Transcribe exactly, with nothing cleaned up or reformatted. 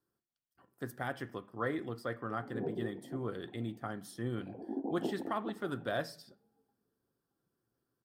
Fitzpatrick looked great. Looks like we're not going to be getting Tua anytime soon, which is probably for the best.